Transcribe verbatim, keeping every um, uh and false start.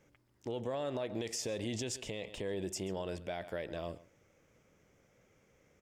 LeBron, like Nick said, he just can't carry the team on his back right now.